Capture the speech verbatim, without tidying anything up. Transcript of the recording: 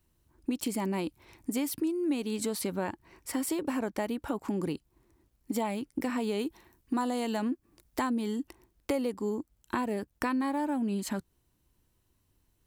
मिथिजानाय जेसमिन मेरि ज'सेफआ सासे भारतारि फावखुंग्रि, जाय गाहायै मालयालम, तामिल, तेलुगु आरो कान्नाड़ा रावनि सावथुनफोराव फाव खालामो।